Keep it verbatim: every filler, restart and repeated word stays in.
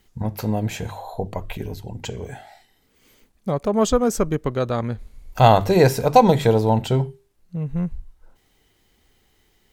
No to nam się chłopaki rozłączyły. No to możemy sobie pogadamy. A, ty jest, a Tomek się rozłączył. Mhm.